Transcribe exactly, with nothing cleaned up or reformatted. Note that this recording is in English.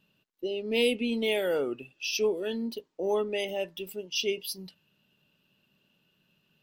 They may be narrowed, shortened, or may have different shapes and